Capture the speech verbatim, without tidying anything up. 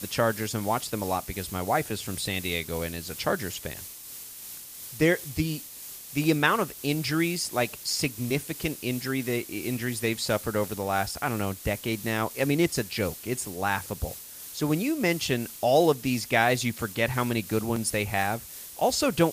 the Chargers and watch them a lot because my wife is from San Diego and is a Chargers fan. There, the the amount of injuries, like significant injury, the injuries they've suffered over the last, I don't know, decade now. I mean, it's a joke. It's laughable. So when you mention all of these guys, you forget how many good ones they have. Also, don't